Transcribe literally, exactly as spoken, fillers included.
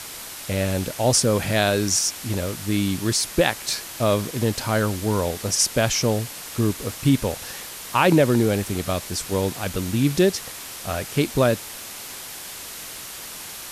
and also has, you know, the respect of an entire world, a special group of people. I never knew anything about this world. I believed it. Uh, Cate Blanchett